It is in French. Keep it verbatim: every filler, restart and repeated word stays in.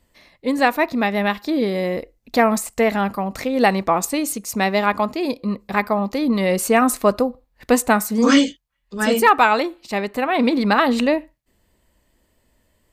Une des affaires qui m'avait marqué euh, quand on s'était rencontrés l'année passée, c'est que tu m'avais raconté une, raconté une séance photo. Je sais pas si t'en souviens. Oui, Tu oui. veux-tu en parler? J'avais tellement aimé l'image, là.